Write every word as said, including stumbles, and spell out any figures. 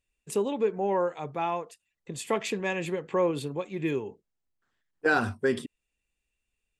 It's a little bit more about Construction Management Pros and what you do. Yeah, thank you.